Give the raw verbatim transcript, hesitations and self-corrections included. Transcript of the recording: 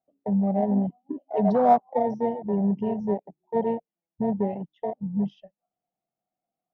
umuremyi. Ibyo wakoze bimbwize ukuri, ntugire icyo umpisha.